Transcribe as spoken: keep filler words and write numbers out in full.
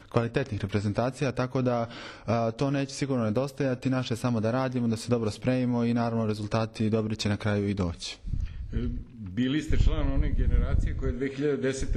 kvalitetnih reprezentacija, tako da a, to neće sigurno nedostajati, naše samo da radimo, da se dobro spremimo i naravno rezultati dobri će na kraju i doći. Bili ste član one generacije koja je dve hiljade desete